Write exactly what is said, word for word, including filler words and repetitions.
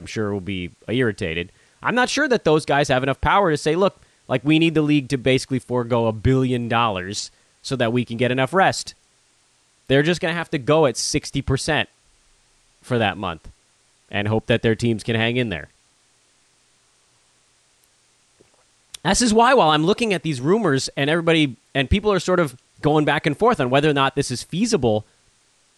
I'm sure will be irritated. I'm not sure that those guys have enough power to say, look, like we need the league to basically forego a billion dollars so that we can get enough rest. They're just going to have to go at sixty percent for that month and hope that their teams can hang in there. This is why, while I'm looking at these rumors and everybody and people are sort of going back and forth on whether or not this is feasible,